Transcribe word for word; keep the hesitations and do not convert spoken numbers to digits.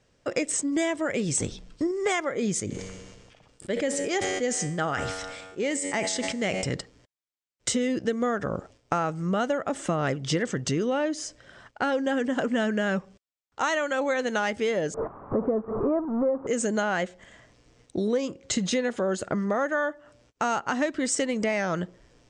It's never easy, never easy. Because if this knife is actually connected to the murder of mother of five, Jennifer Dulos, oh, no, no, no, no. I don't know where the knife is. Because if this is a knife linked to Jennifer's murder, uh, I hope you're sitting down